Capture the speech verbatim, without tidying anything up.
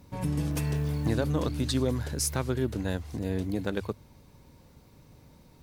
Niedawno odwiedziłem stawy rybne niedaleko